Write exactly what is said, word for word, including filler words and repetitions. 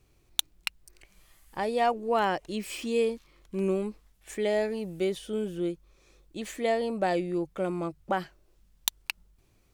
Ayawa ifie num fleuri besunzue ifleuri bayo klamakpa.